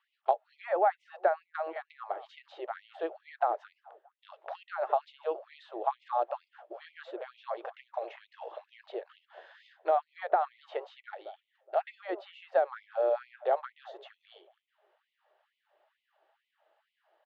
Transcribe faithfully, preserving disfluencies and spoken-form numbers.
好，五月外资当当月没有买一千七百亿，所以五月大涨，有波段行情就五月十五号发动，五月二十六号一个低空缺头横连见，那五月大买一千七百亿，然后六月继续再买了两百六十九亿。